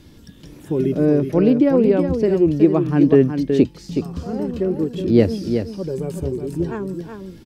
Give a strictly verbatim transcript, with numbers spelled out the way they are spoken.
For Lydia, uh, for Lydia we have said it will give a hundred chicks. Yes, yes. How does that sound?